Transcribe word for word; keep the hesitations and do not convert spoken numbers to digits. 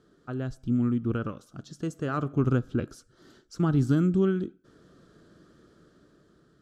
calea stimulului dureros. Acesta este arcul reflex. Smarizându-l,